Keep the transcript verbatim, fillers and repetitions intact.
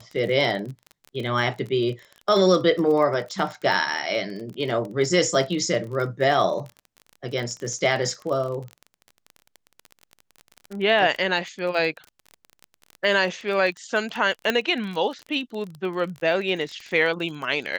fit in. You know, I have to be a little bit more of a tough guy and, you know, resist, like you said, rebel against the status quo. Yeah, and I feel like, and I feel like sometimes, and again, most people, the rebellion is fairly minor.